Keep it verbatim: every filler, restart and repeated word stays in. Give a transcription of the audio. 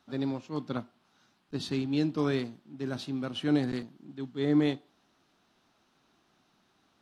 Tenemos otra de seguimiento de, de las inversiones de, de U P M